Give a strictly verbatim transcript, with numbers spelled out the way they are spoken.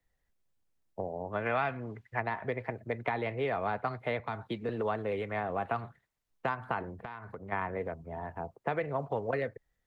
โอ้มันแปลว่าคณะเป็นคณะเป็นการเรียนที่แบบว่าต้องใช้ความคิดล้วนๆเลยใช่ไหมครับแบบว่าต้องสร้างสรรค์สร้างผลงานอะไรแบบเนี้ยครับถ้าเป็นของผมก็จะ